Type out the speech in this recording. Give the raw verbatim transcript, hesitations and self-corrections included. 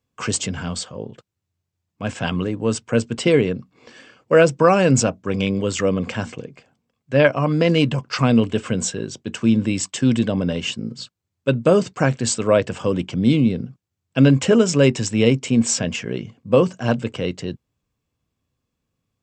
Christian household. My family was Presbyterian, whereas Brian's upbringing was Roman Catholic. There are many doctrinal differences between these two denominations, but both practice the rite of Holy Communion, and until as late as the eighteenth century, both advocated